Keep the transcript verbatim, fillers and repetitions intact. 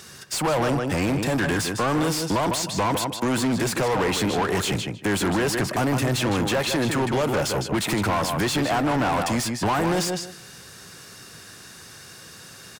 Swelling, pain, tenderness, firmness, lumps, bumps, bruising, discoloration, or itching. There's a risk of unintentional injection into a blood vessel, which can cause vision abnormalities, blindness,